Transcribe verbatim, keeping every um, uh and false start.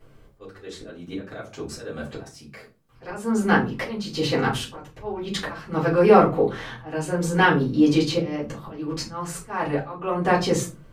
Podkreśla Lidia Krawczuk z R M F Classic. Razem z nami kręcicie się na przykład po uliczkach Nowego Jorku. Razem z nami jedziecie do Hollywood na Oscary, oglądacie